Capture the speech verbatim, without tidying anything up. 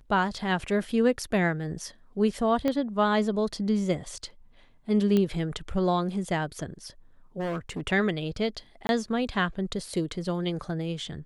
But after a few experiments, we thought it advisable to desist, and leave him to prolong his absence, or to terminate it, as might happen to suit his own inclination.